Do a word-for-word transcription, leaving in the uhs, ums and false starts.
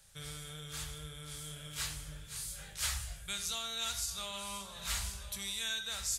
بذار دستا توی دست